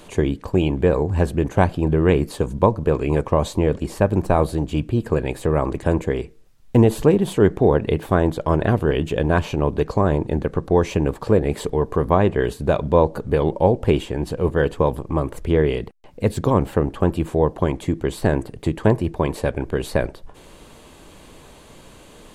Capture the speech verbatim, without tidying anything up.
Tree Clean Bill has been tracking the rates of bulk billing across nearly seven thousand G P clinics around the country. In its latest report, it finds on average a national decline in the proportion of clinics or providers that bulk bill all patients over a twelve-month period. It's gone from twenty-four point two percent to twenty point seven percent.